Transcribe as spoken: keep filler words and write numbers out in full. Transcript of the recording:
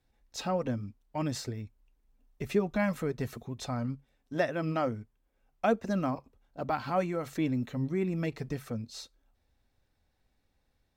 Tell them, honestly. If you're going through a difficult time, let them know. Opening up about how you are feeling can really make a difference.